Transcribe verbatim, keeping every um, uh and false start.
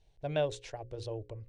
The mousetrap is open.